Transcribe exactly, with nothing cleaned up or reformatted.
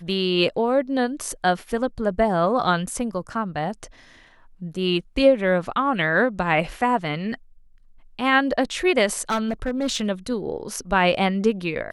the Ordinance of Philip le Bel on Single Combat, the Theatre of Honor by Favin, and a treatise on the permission of duels by Andiguier.